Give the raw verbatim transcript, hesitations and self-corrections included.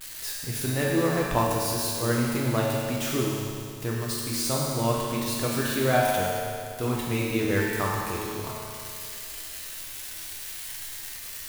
If the nebular hypothesis or anything like it be true, there must be some law to be discovered hereafter, though it may be a very complicated one.